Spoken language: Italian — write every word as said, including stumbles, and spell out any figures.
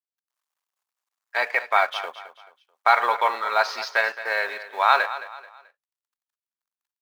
E che faccio? Parlo con l'assistente virtuale?